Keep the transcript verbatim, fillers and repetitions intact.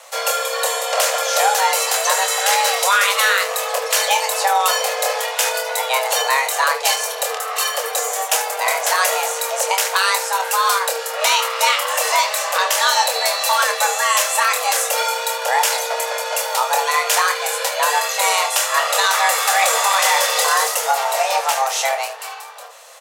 Show us number three. Why not? Give it to him. And again, it's Larry Zonkis. Larry Zonkis. He's hit five so far. Make that six. Another three-pointer from Larry Zonkis. Griffin. Over to Larry Zonkis. Another chance. Another three-pointer. Unbelievable shooting.